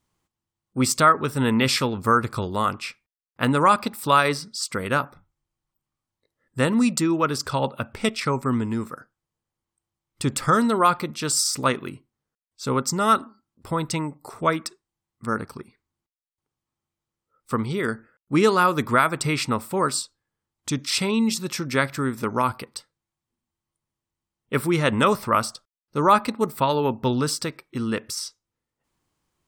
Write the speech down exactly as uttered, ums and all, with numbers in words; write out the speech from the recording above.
We start with an initial vertical launch, and the rocket flies straight up. Then we do what is called a pitch-over maneuver, to turn the rocket just slightly, so it's not pointing quite vertically. From here, we allow the gravitational force to change the trajectory of the rocket. If we had no thrust, the rocket would follow a ballistic ellipse,